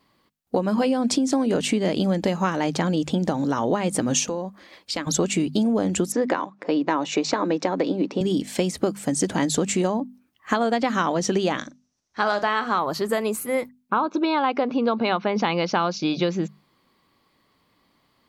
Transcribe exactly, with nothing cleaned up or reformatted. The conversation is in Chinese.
我们会用轻松有趣的英文对话来教你听懂老外怎么说。想索取英文逐字稿，可以到学校没教的英语听力 Facebook 粉丝团索取哦。Hello， 大家好，我是莉亚。Hello， 大家好，我是珍妮斯。好，这边要来跟听众朋友分享一个消息，就是